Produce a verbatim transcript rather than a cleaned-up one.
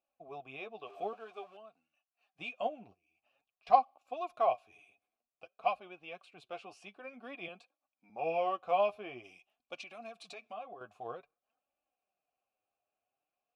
will be able to order the one, the only, chock full of coffee. The coffee with the extra special secret ingredient, more coffee. But you don't have to take my word for it.